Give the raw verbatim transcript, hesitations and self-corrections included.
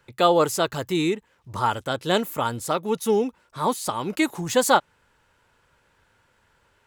एका वर्साखातीर भारतांतल्यान फ्रांसाक वचूंक हांव सामकें खूश आसां.